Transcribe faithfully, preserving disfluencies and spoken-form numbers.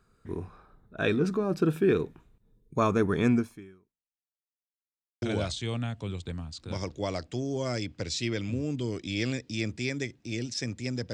Hey, let's go out to the field. While they were in the field. Relaciona con los demás, claro. Bajo el cual actúa y percibe el mundo y él y entiende y él se entiende